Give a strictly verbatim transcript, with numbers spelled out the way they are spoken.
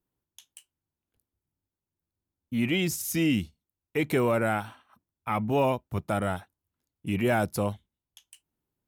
Iri isii ekewara abụọ pụtara iri atọ.